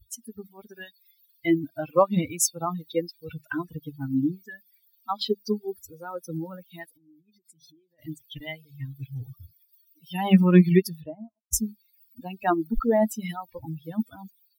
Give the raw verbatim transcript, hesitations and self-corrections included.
te bevorderen. En Rogge is vooral gekend voor het aantrekken van liefde. Als je het toevoegt, zou het de mogelijkheid om liefde te geven en te krijgen gaan verhogen. Ga je voor een glutenvrije optie, dan kan boekweit je helpen om geld aan te